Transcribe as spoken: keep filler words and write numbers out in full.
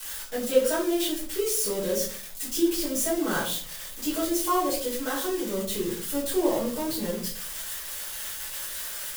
and the examination of police orders fatigued him so much that he got his father to give him a hundred or two for a tour on the continent.